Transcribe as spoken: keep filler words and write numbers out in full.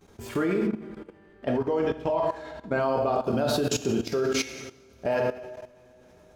three, and we're going to talk now about the message to the church at